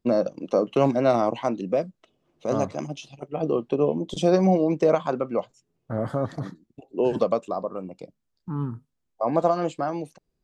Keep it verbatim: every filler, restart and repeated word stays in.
أنا- قلت لهم انا هروح عند الباب، فقال لك لا اه. ما حدش يتحرك لوحده. قلت له انت شاتمهم، وقمت رايح على الباب لوحدي، اه. يعني الاوضه بطلع بره المكان. امم. هم طبعا انا مش معاهم مفتاح